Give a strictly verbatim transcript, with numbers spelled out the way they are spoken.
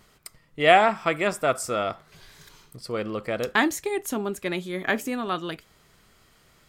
Yeah, I guess that's uh that's a way to look at it. I'm scared someone's gonna hear. I've seen a lot of like